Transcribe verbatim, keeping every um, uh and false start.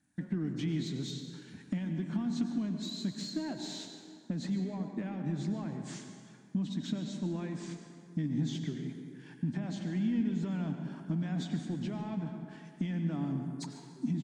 of Jesus and the consequent success as he walked out his life, most successful life in history. And Pastor Ian has done a, a masterful job in um, his